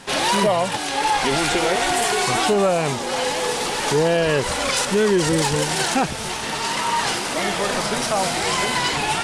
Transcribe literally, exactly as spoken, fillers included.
Co? Nie włączyłeś? Włączyłem. Jest. Nie wiem,